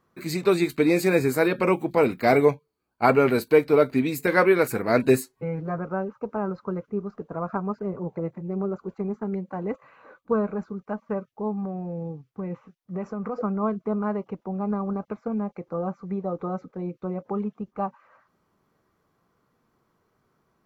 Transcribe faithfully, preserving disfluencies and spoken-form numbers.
requisitos y experiencia necesaria para ocupar el cargo. Habla al respecto la activista Gabriela Cervantes. Eh, la verdad es que para los colectivos que trabajamos eh, o que defendemos las cuestiones ambientales, pues resulta ser como pues deshonroso, ¿no? El tema de que pongan a una persona que toda su vida o toda su trayectoria política